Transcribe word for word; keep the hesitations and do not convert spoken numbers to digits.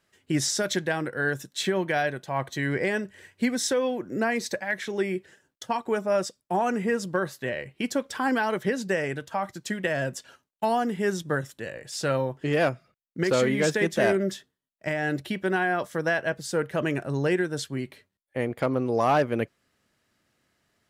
He's such a down-to-earth, chill guy to talk to, and he was so nice to actually talk with us on his birthday. He took time out of his day to talk to two dads on his birthday. So yeah, make so sure you, you stay tuned that. and keep an eye out for that episode coming later this week. And coming live in a